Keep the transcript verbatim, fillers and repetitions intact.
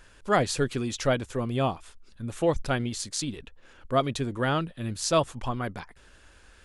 Thrice Hercules tried to throw me off, and the fourth time he succeeded, brought me to the ground, and himself upon my back.